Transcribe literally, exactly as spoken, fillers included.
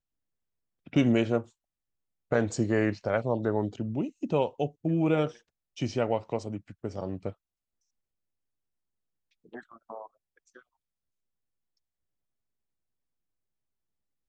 Tu invece pensi che il telefono abbia contribuito oppure ci sia qualcosa di più pesante?